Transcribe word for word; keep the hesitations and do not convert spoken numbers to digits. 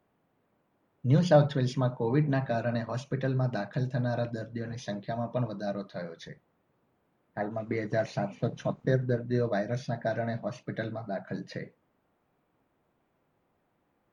New south વેલ્સમાં કોવિડના કારણે હોસ્પિટલમાં દાખલ થનારા દર્દીઓની સંખ્યામાં પણ વધારો થયો છે. હાલમાં બે હજાર સાતસો છોતેર દર્દીઓ વાયરસના કારણે હોસ્પિટલમાં દાખલ છે.